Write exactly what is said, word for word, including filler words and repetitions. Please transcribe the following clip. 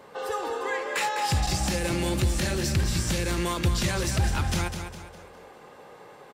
She said I'm overzealous. She said I'm all but jealous. I